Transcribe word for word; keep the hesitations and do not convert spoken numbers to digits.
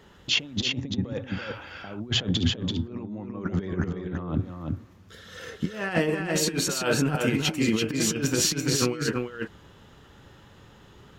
change anything, but I wish I just felt a little more motivated, motivated on. on. Yeah, and this is uh, not the easy, but this is the season where